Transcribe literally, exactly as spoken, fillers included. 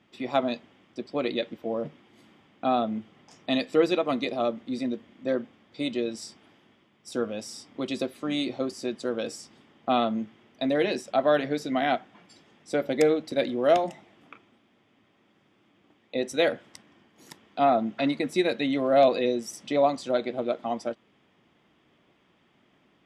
if you haven't deployed it yet before. Um, and it throws it up on GitHub using the, their Pages service, which is a free hosted service. Um, and there it is. I've already hosted my app. So if I go to that U R L, it's there. Um, and you can see that the U R L is jlongster dot github dot com slash